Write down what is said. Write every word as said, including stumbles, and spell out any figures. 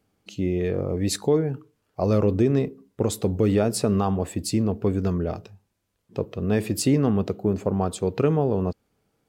які військові, але родини просто бояться нам офіційно повідомляти. Тобто неофіційно ми таку інформацію отримали. У нас